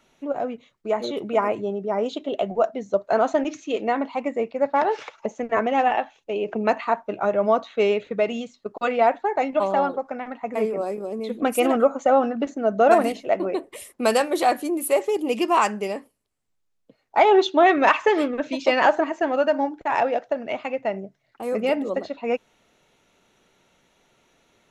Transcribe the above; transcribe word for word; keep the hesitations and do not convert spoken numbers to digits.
حلو أوي، ويعش بيع يعني بيعيّشِك الأجواء بالضبط، أنا أصلًا نِفْسي نعمل حاجة زي كده فعلًا، بس نعملها بقى في في المتحف، في الأهرامات، في في باريس، في كوريا، عارفة؟ تعالي نروح سوا آه، نفكّر نعمل حاجة زي كده، أيوه، أيوه، ن نشوف مكان نفسنا ونروحوا سوا ونلبس النضارة ما د ونعيش الأجواء. ما دام مش عارفين نسافر نجيبها عندنا. أيوه مش مهم، أحسن من ما فيش، يعني أنا أصلًا حاسة الموضوع ده ممتع أوي أكتر من أي حاجة تانية، أيوه خلّينا بجد والله. بنستكشف حاجات